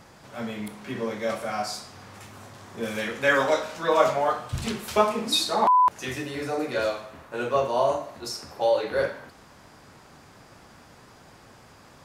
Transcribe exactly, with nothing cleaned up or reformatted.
I mean, people that go fast, you know, they, they realize more. Dude, fucking stop. Two T Ds on the go, and above all, just quality grip.